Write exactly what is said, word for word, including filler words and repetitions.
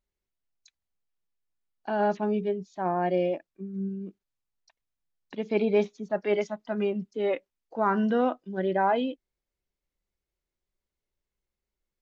Uhm, fammi pensare, mhmm, preferiresti sapere esattamente quando morirai?